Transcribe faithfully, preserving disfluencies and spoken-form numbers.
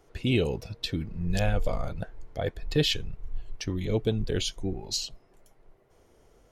appealed to Navon by petition to reopen their schools.